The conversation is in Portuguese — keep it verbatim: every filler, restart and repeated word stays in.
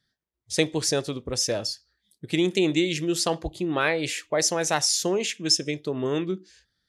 cem por cento do processo. Eu queria entender e esmiuçar um pouquinho mais quais são as ações que você vem tomando